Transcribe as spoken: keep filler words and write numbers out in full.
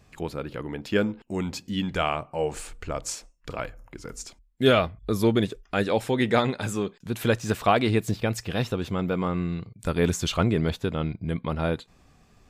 großartig argumentieren und ihn da auf Platz drei gesetzt. Ja, so bin ich eigentlich auch vorgegangen. Also wird vielleicht dieser Frage hier jetzt nicht ganz gerecht, aber ich meine, wenn man da realistisch rangehen möchte, dann nimmt man halt